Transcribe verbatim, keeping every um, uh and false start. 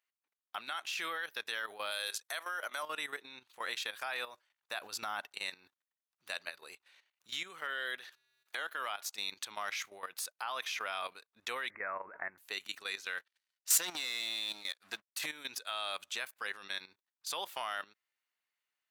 I'm not sure that there was ever a melody written for Eishet Chayil that was not in that medley. You heard Erica Rothstein, Tamar Schwartz, Alex Schraub, Dori Gelb, and Faggy Glazer singing the tunes of Jeff Braverman, Soul Farm,